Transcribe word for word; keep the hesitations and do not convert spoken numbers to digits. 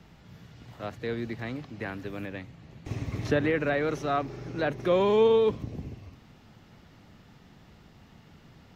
रास्ते का व्यू दिखाएंगे, ध्यान से बने रहें। चलिए ड्राइवर साहब, लेट्स गो।